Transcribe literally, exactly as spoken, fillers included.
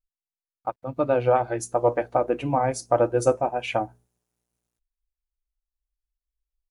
A tampa da jarra estava apertada demais para desatarrachar.